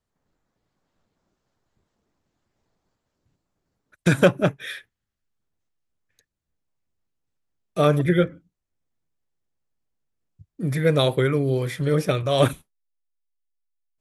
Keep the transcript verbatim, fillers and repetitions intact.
啊，你这个你这个脑回路我是没有想到。